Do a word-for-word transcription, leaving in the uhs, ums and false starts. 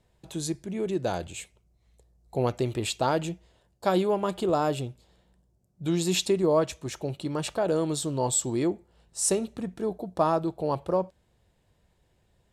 e prioridades. Com a tempestade, caiu a maquilagem dos estereótipos com que mascaramos o nosso eu, sempre preocupado com a própria